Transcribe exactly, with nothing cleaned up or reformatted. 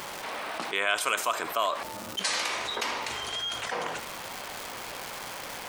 Yeah, that's what I fucking thought.